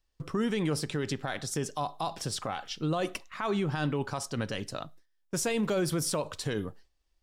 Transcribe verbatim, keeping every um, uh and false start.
proving your security practices are up to scratch, like how you handle customer data. The same goes with S O C two.